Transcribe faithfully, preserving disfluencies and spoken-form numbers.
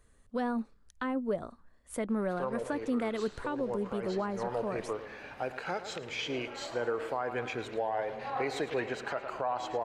Well, I will, said Marilla, reflecting that it would probably be the wiser course. Paper. I've cut some sheets that are five inches wide, basically just cut crosswise.